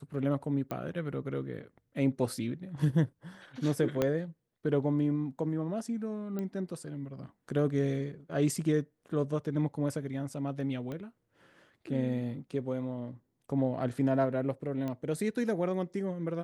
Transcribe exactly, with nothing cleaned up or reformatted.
sus problemas con mi padre, pero creo que es imposible. No se puede. Pero con mi, con mi mamá sí lo, lo intento hacer, en verdad. Creo que ahí sí que los dos tenemos como esa crianza más de mi abuela, Mm. que, que podemos como al final hablar los problemas. Pero sí estoy de acuerdo contigo, en verdad.